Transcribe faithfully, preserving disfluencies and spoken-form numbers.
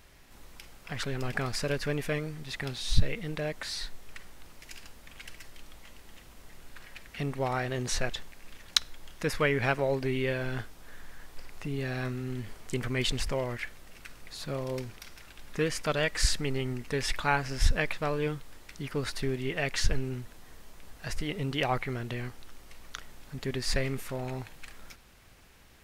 Actually, I'm not going to set it to anything. I'm just going to say index, int y, and inset. This way you have all the uh, the, um, the information stored. So this dot x, meaning this class's x value, equals to the x in as the in the argument there. And do the same for